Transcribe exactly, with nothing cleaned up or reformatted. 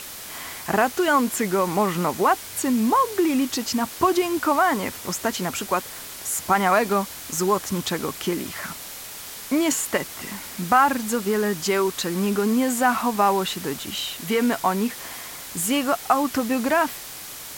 Ratujący go możnowładcy mogli liczyć na podziękowanie w postaci na przykład wspaniałego złotniczego kielicha. Niestety, bardzo wiele dzieł Czelniego nie zachowało się do dziś. Wiemy o nich z jego autobiografii.